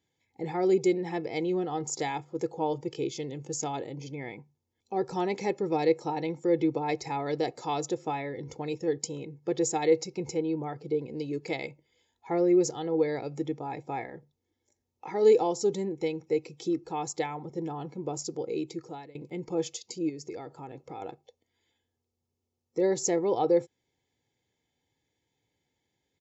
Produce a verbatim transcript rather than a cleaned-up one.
and Harley didn't have anyone on staff with a qualification in facade engineering. Arconic had provided cladding for a Dubai tower that caused a fire in twenty thirteen, but decided to continue marketing in the U K. Harley was unaware of the Dubai fire. Harley also didn't think they could keep costs down with a non-combustible A two cladding and pushed to use the Arconic product. There are several other